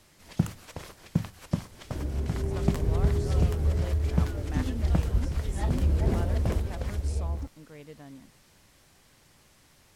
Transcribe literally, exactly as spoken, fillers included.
Mashed potatoes, seasoning with butter, pepper, salt, and grated onion.